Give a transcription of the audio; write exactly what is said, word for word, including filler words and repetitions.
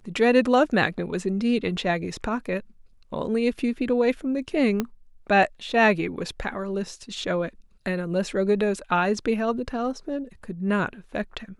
The dreaded love magnet was indeed in Shaggy's pocket, only a few feet away from the king, but Shaggy was powerless to show it, and unless Rogodow's eyes beheld the talisman, it could not affect him.